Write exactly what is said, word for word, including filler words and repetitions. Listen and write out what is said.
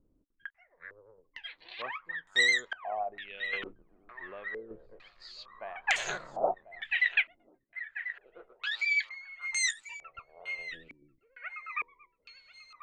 Western Fair Audio Lovers Spat.